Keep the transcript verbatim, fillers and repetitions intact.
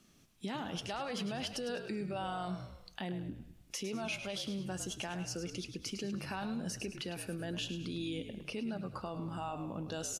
Ja, ich glaube, ich möchte über ein Thema sprechen, was ich gar nicht so richtig betiteln kann. Es gibt ja für Menschen, die Kinder bekommen haben und das